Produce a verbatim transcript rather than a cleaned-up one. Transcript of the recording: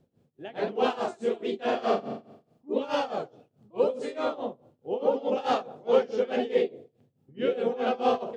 La gloire sur Peter. Courage, océan, au combat, chevalier. Mieux vaut la mort